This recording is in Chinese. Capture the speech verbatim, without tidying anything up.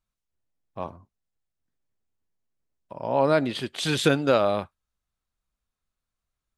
啊。哦，那你是资深的